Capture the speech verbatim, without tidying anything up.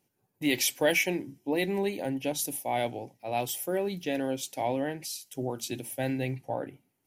The expression "blatantly unjustifiable" allows fairly generous tolerance towards the defending party.